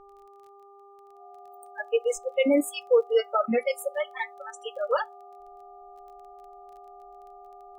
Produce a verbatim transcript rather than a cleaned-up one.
Okay, this dependency both like coordinate X M L and cast it over